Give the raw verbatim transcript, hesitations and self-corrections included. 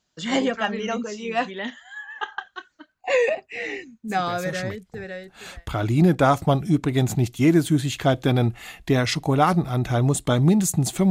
Cioè io cammino così. No, veramente, veramente. Praline darf man übrigens nicht jede Süßigkeit nennen. Der Schokoladenanteil muss bei mindestens